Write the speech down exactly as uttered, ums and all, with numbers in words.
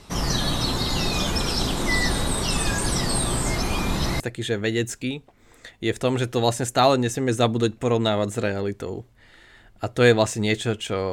Taký, že vedecký, je v tom, že to vlastne stále nesmieme zabúdať porovnávať s realitou. A to je vlastne niečo, čo